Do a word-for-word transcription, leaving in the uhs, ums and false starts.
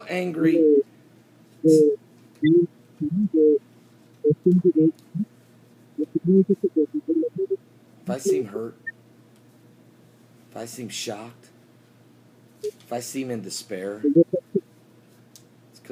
angry. If I seem hurt, if I seem shocked, if I seem in despair,